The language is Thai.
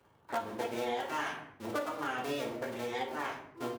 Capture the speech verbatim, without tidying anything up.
ถ้ามึงเป็นแพ้ค่ะมึงก็ต้องมาดิมึงเป็นแพ้ค่ะ